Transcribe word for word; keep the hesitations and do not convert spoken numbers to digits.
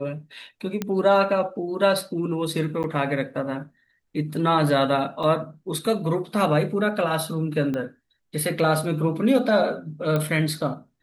क्योंकि पूरा का पूरा स्कूल वो सिर पे उठा के रखता था, इतना ज्यादा। और उसका ग्रुप था भाई पूरा क्लासरूम के अंदर, जैसे क्लास में ग्रुप नहीं होता फ्रेंड्स का,